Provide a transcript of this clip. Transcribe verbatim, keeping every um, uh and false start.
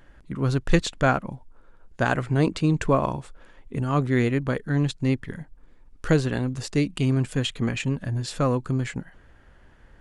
It was a pitched battle, that of nineteen twelve, inaugurated by Ernest Napier, president of the State Game and Fish Commission and his fellow commissioner.